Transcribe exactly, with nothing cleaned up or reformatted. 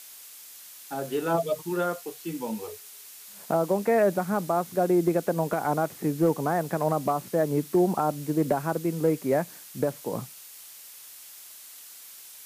ᱡᱮᱞᱟ ᱵᱟᱸᱠᱩᱲᱟ ᱯᱚᱥᱪᱤᱢ ᱵᱚᱝᱜᱚ। ᱜᱚᱝᱠᱮ ᱡᱟᱦᱟᱸ ᱵᱟᱥ ᱜᱟᱹᱰᱤ ᱤᱫᱤ ᱠᱟᱛᱮ ᱱᱚᱝᱠᱟ ᱟᱱᱟᱴ ᱥᱤᱨᱡᱟᱹᱣ ᱠᱟᱱᱟ, ᱮᱱᱠᱷᱟᱱ ᱚᱱᱟ ᱵᱟᱥ ᱨᱮᱭᱟᱜ ᱧᱩᱛᱩᱢ ᱟᱨ ᱡᱩᱫᱤ ᱰᱟᱦᱟᱨ ᱵᱤᱱ ᱞᱟᱹᱭ ᱠᱮᱭᱟ ᱵᱮᱥ ᱠᱚᱜᱼᱟ।